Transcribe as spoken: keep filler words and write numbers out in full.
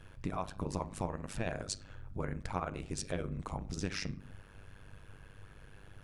The articles on foreign affairs were entirely his own composition.